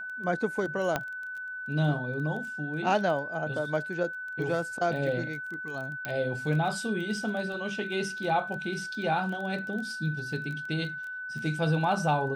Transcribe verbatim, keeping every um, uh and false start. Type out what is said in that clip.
Mas tu foi pra lá? Não, eu não fui. Ah, não. Ah, eu, tá. Mas tu já, tu eu, já sabe é, de alguém que foi pra lá, né? É, eu fui na Suíça, mas eu não cheguei a esquiar, porque esquiar não é tão simples. Você tem que ter, você tem que fazer umas aulas